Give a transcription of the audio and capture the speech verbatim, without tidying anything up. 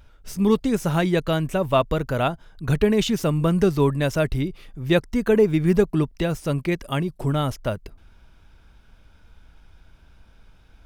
स्मृतिसहाय्यकांचा वापर करा घटनेशी संबंध जोडण्यासाठी व्यक्तीकडे विविध क्लृप्त्या संकेत आणि खुणा असतात.